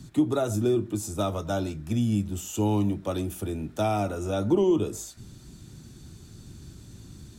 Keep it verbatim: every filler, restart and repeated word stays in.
que o brasileiro precisava da alegria e do sonho para enfrentar as agruras.